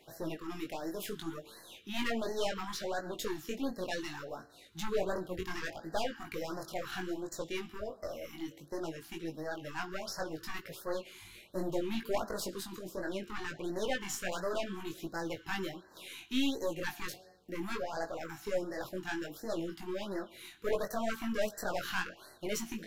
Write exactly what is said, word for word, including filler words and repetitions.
económica y de futuro. Y en Almería vamos a hablar mucho del ciclo integral del agua. Yo voy a hablar un poquito de la capital porque llevamos trabajando mucho tiempo eh, en el tema del ciclo integral del agua. Saben ustedes que fue en dos mil cuatro se puso en funcionamiento la primera desaladora municipal de España y eh, gracias de nuevo a la colaboración de la Junta de Andalucía en el último año, pues lo que estamos haciendo es trabajar en ese ciclo